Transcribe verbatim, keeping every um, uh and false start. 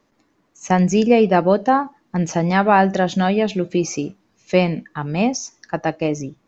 Senzilla i devota, ensenyava a altres noies l'ofici, fent, a més, catequesi.